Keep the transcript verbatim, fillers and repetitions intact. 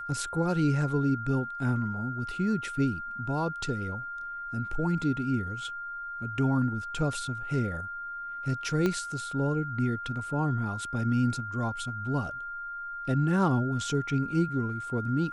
A squatty, heavily built animal with huge feet, bobbed tail, and pointed ears, adorned with tufts of hair, had traced the slaughtered deer to the farmhouse by means of drops of blood, and now was searching eagerly for the meat